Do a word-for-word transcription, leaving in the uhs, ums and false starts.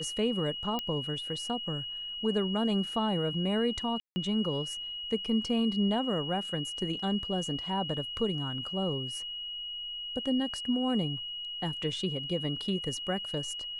favorite popovers for supper, with a running fire of merry talking jingles that contained never a reference to the unpleasant habit of putting on clothes. But the next morning, after she had given Keith his breakfast,